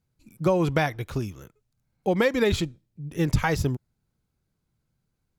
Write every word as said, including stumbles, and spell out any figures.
goes back to Cleveland. Or maybe they should entice him.